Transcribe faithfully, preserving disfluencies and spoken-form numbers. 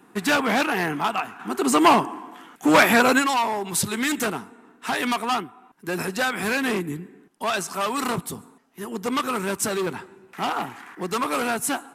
حجاب حرنا ما ضاي ما تبصمون كوا حرانين أو مسلمين تنا هاي مقلان ده الحجاب حرانين وأسقاوي ربطه ودمقنا الرئاسة لينا ها ودمقنا الرئاسة